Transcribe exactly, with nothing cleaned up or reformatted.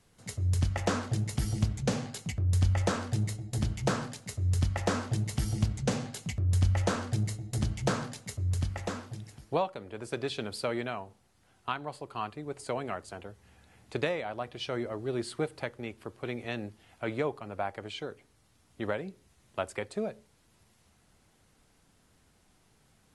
Welcome to this edition of So You Know. I'm Russell Conti with Sewing Art Center. Today I'd like to show you a really swift technique for putting in a yoke on the back of a shirt. You ready? Let's get to it.